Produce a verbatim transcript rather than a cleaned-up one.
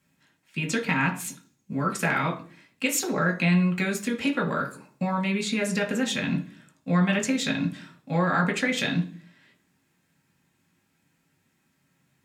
feeds her cats, works out, gets to work and goes through paperwork, or maybe she has a deposition, or meditation, or arbitration.